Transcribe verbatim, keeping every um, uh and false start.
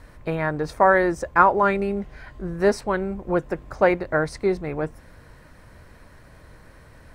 And as far as outlining, this one with the clay, or excuse me, with